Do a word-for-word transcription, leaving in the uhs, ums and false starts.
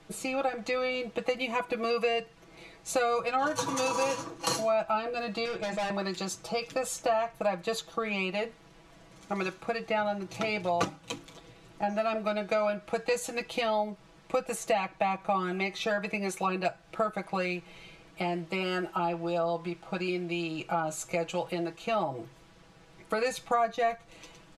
see what I'm doing, but then you have to move it. So in order to move it, what I'm going to do is I'm going to just take this stack that I've just created, I'm going to put it down on the table, and then I'm going to go and put this in the kiln, put the stack back on, make sure everything is lined up perfectly, and then I will be putting the uh, schedule in the kiln. For this project,